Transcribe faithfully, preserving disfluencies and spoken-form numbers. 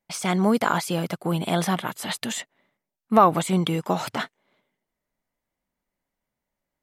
mielessään muita asioita kuin Elsan ratsastus. Vauva syntyy kohta.